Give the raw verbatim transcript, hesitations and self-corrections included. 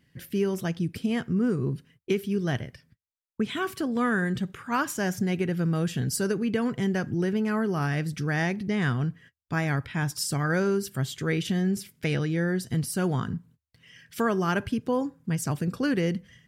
It feels like you can't move if you let it. We have to learn to process negative emotions so that we don't end up living our lives dragged down by our past sorrows, frustrations, failures, and so on. For a lot of people, myself included,